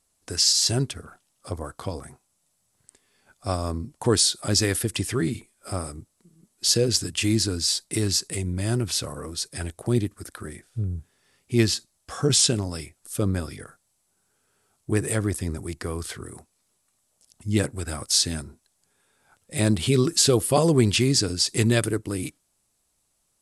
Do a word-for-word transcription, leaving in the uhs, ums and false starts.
the center of our calling. Um, of course, Isaiah fifty-three um, says that Jesus is a man of sorrows and acquainted with grief. Mm. He is personally familiar with everything that we go through, yet without sin. And he, so following Jesus inevitably